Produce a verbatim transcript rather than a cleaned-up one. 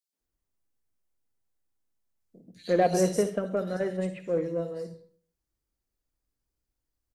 Ele abriu exceção pra nós, né? Tipo, ajuda nós.